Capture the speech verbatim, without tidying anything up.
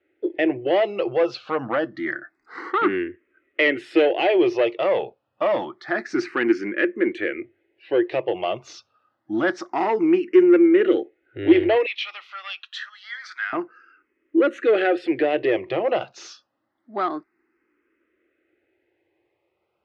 and one was from Red Deer. Huh. Mm. And so I was like, oh, oh, Tex's friend is in Edmonton for a couple months. Let's all meet in the middle. Mm. We've known each other for like two years now. Let's go have some goddamn donuts. Well,